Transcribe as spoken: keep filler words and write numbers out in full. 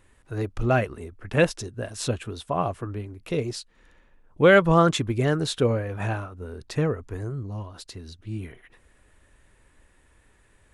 They politely protested that such was far from being the case, whereupon she began the story of how the Terrapin lost his beard.